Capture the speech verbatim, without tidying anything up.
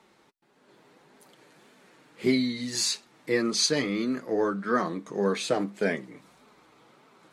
He's insane or drunk or something.